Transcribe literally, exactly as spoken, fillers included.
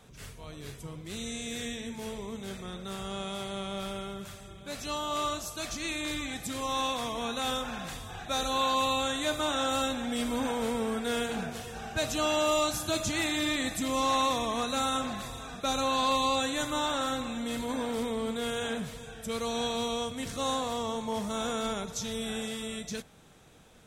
پای تو میمونه منم، به جز تو کی تو عالم برای من میمونه، به جز تو کی تو عالم برای من میمونه. تو رو میخوام و هرچی که